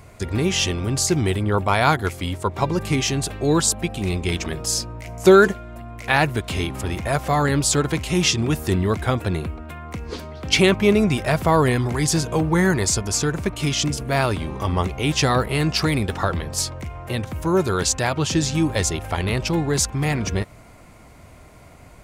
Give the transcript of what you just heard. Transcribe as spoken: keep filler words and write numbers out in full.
designation when submitting your biography for publications or speaking engagements. Third, advocate for the F R M certification within your company. Championing the F R M raises awareness of the certification's value among H R and training departments and further establishes you as a financial risk management